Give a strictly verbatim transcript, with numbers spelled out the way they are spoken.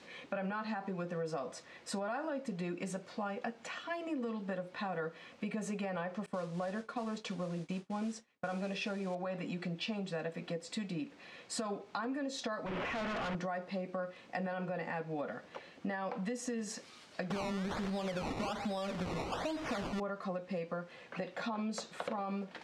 but I'm not happy with the results. So what I like to do is apply a tiny little bit of powder, because again, I prefer lighter colors to really deep ones, but I'm going to show you a way that you can change that if it gets too deep. So I'm going to start with powder on dry paper, and then I'm going to add water. Now this is, again, this is one of the black one, the cold pressed watercolor paper that comes from